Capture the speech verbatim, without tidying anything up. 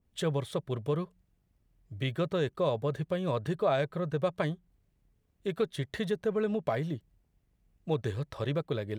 ପାଞ୍ଚ ବର୍ଷ ପୂର୍ବରୁ ବିଗତ ଏକ ଅବଧି ପାଇଁ ଅଧିକ ଆୟକର ଦେବା ପାଇଁ ଏକ ଚିଠି ଯେତେବେଳେ ମୁଁ ପାଇଲି, ମୋ ଦେହ ଥରିବାକୁ ଲାଗିଲା।